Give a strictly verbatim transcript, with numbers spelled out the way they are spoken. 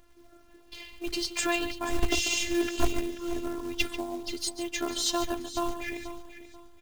It is drained by a sheer river which forms its natural southern boundary.